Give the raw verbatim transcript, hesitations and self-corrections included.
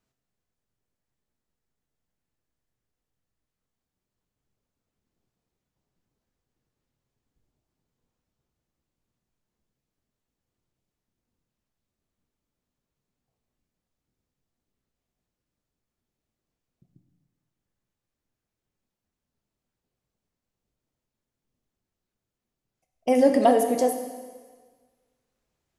Es lo que más escuchas.